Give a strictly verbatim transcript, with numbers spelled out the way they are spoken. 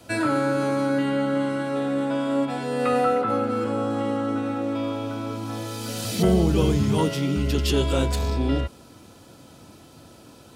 مولایی حاجی اینجا چقدر خوب.